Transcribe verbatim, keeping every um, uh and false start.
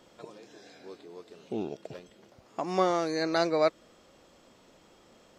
okay okay அம்மா நாங்கள் வர